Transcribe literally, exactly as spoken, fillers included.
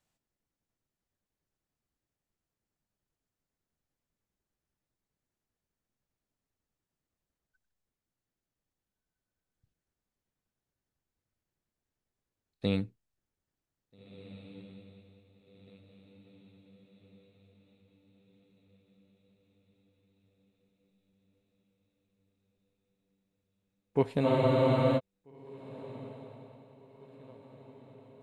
Sim. Por que não?